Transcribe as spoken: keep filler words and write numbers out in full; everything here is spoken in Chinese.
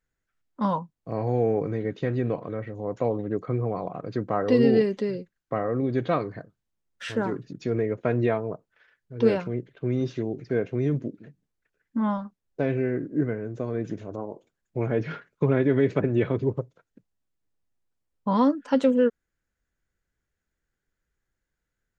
哦，然后那个天气暖的时候，道路就坑坑洼洼的，就柏油对对路，对对，柏油路就胀开了，然后就是啊，就就那个翻浆了，然后就对呀，得重新重新修，就得重新补。嗯，但是日本人造那几条道，后来就后来就没翻浆过。哦，他就是